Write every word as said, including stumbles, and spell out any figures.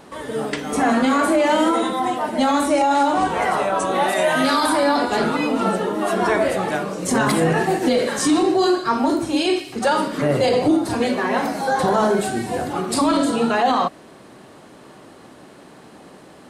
자, 안녕하세요. 안녕하세요. 안녕하세요. 안녕하세요. 자, 네, 지훈군 안무팀, 그죠? 네. 네, 곡 정했나요? 정하는 중입니다. 정하는 중인가요?